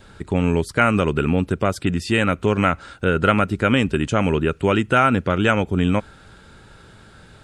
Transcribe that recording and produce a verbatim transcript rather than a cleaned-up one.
Con lo scandalo del Monte Paschi di Siena torna eh, drammaticamente, diciamolo, di attualità. Ne parliamo con il nostro